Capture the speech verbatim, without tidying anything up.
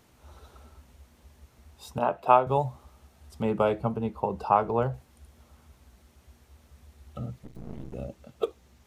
snap toggle. It's made by a company called Toggler. I don't know if you can read that.